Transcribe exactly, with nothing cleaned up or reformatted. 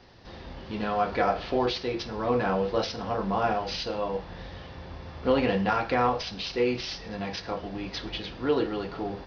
You know, I've got four states in a row now with less than one hundred miles, so I'm really going to knock out some states in the next couple weeks, which is really, really cool.